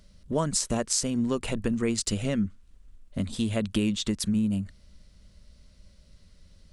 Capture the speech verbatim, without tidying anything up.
Once that same look had been raised to him, and he had gauged its meaning.